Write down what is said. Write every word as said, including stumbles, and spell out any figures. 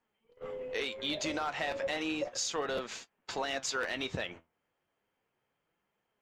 You do not have any sort of plants or anything.